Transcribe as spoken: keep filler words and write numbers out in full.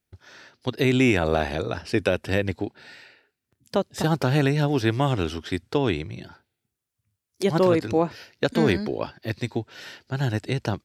mutta ei liian lähellä sitä, että he niinku, se antaa heille ihan uusia mahdollisuuksia toimia. Ja toipua. Ja toipua. Mm. Että niinku, mä näen, että etä,